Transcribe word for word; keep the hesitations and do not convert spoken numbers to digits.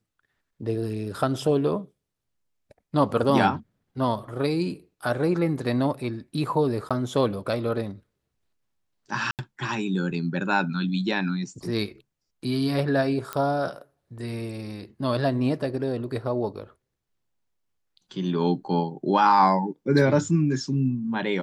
de Han Solo. No, Ya. perdón. No, Rey, a Rey le entrenó el hijo de Han Solo, Kylo Ren. Kylo, en verdad, ¿no? El villano este. Sí. Y ella es la hija de... No, es la nieta, creo, de Luke Skywalker. Qué loco. Wow. De verdad es Sí. un, es un mareo.